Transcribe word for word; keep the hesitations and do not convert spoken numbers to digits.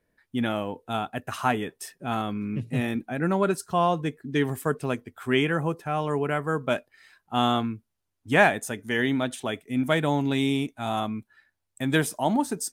you know, uh, at the Hyatt. Um, and I don't know what it's called. They they refer to like the Creator Hotel or whatever. But um, yeah, it's like very much like invite only. Um, and there's almost its